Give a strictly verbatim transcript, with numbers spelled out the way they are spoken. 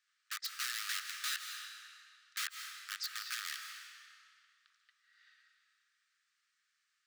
That's fine. Let's continue.